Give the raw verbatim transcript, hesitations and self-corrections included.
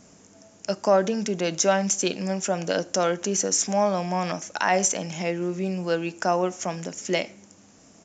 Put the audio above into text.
According to the joint statement from the authorities a small amount of ice and heroin were recovered from the flat